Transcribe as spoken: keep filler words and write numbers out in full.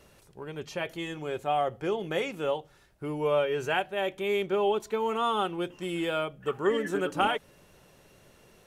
We're going to check in with our Bill Mayville, who uh, is at that game. Bill, what's going on with the uh, the Bruins and the Tigers?